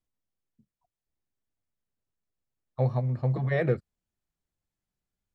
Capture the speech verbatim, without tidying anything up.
không không không có vé được.